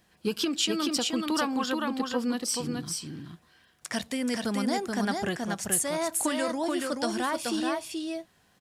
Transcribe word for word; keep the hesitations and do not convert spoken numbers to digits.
Яким чином Яким ця чином культура, ця може, культура бути може бути повноцінна? Картини Пимоненка, наприклад, наприклад, це, це кольорові, кольорові фотографії, фотографії